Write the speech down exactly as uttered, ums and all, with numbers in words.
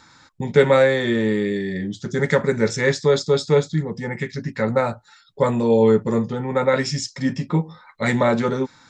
Un tema de usted tiene que aprenderse esto, esto, esto, esto y no tiene que criticar nada. Cuando de pronto en un análisis crítico hay mayor educación.